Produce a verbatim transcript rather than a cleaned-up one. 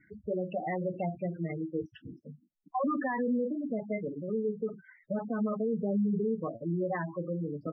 इस तरह के एज अ कैप्टन मैनिफेस्ट हुन्छ अरू कारणले पनि क्याप्टनहरू यो वर्षमा पनि जन्मिँदै लिएर आएको पनि हुनसक्छ